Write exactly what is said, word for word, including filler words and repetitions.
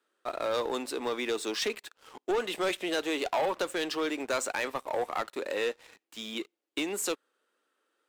äh, uns immer wieder so schickt. Und ich möchte mich natürlich auch dafür entschuldigen, dass einfach auch aktuell die Instagram